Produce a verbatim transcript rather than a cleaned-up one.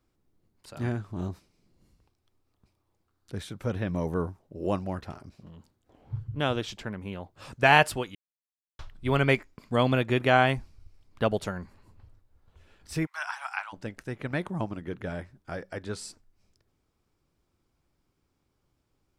So yeah, well, they should put him over one more time. No, they should turn him heel. That's what you you want to make Roman a good guy. Double turn. See, but I don't think they can make Roman a good guy. I, I just